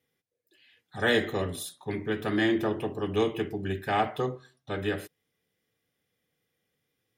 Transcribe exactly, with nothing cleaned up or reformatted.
Records, completamente autoprodotto e pubblicato da Diafanic.